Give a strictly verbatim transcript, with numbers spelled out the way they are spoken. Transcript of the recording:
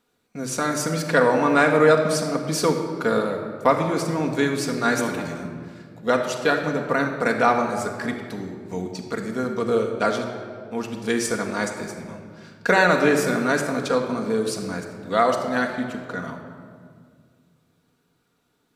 Не, сега не съм изкарвал, ама най-вероятно съм написал къ... това видео е снимано две хиляди и осемнадесета okay. година, когато щяхме да правим предаване за криптовалути, преди да бъда, даже може би две хиляди и седемнадесета е снимал. Края на две хиляди и седемнадесета, началото на две хиляди и осемнадесета. Тогава още нямах YouTube канал.